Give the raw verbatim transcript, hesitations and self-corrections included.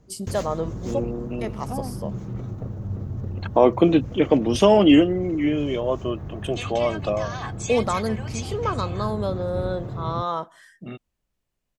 진짜 나는 무섭게 음, 봤었어. 아, 근데 약간 무서운 이런 류 영화도 엄청 좋아한다. 어, 나는 귀신만 안 나오면은 다 음,